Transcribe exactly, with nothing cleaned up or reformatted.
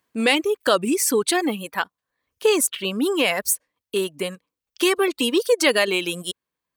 میں نے کبھی سوچا نہیں تھا کہ اسٹریمنگ ایپس ایک دن کیبل ٹی وی کی جگہ لے لیں گی۔